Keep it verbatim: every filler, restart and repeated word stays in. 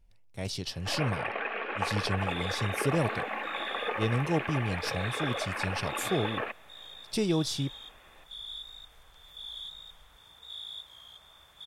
改写程式码以及整理文献资料等，也能够避免重复及减少错误。借由其